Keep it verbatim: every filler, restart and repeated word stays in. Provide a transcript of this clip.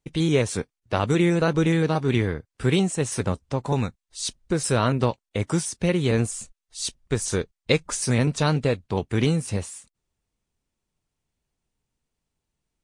ピーエス、ダブリューダブリューダブリュー、プリンセスドットコム、シップス&エクスペリエンス、シップス、X エンチャンテッドプリンセス。